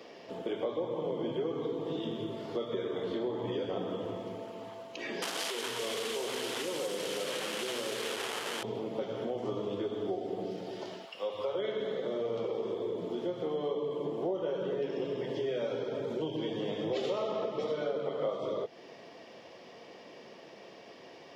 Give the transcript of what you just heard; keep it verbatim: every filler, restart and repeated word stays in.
Преподобного ведет, и, во-первых, его вера. Он таким образом идет к Богу. Во-вторых, ведет его воля и такие внутренние глаза, которые показывают.